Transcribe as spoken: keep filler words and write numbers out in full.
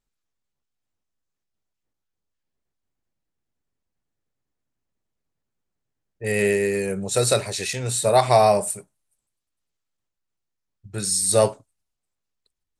إيه، مسلسل حشاشين الصراحة ف- بالظبط.